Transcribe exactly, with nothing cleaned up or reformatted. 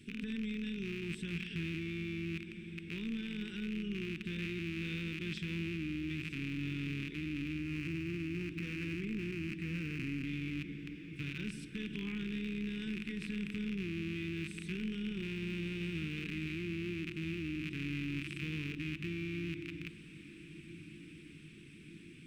من المسحرين وما أنت إلا بشر مثلنا وإن نظنك لمن الكاذبين فأسقط علينا كسفا من السماء إن كنت من الصادقين